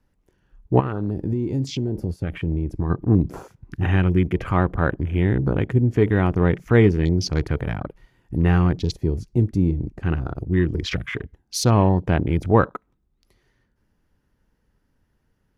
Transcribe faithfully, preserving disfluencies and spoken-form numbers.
One, the instrumental section needs more oomph. I had a lead guitar part in here, but I couldn't figure out the right phrasing, so I took it out. And now it just feels empty and kind of weirdly structured. So that needs work.